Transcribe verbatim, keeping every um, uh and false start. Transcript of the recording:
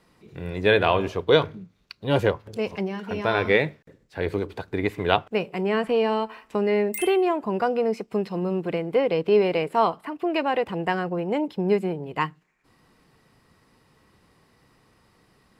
음, 이 자리에 나와주셨고요. 안녕하세요. 네, 안녕하세요. 간단하게 자기소개 부탁드리겠습니다. 네, 안녕하세요. 저는 프리미엄 건강기능식품 전문 브랜드 레디웰에서 상품 개발을 담당하고 있는 김유진입니다.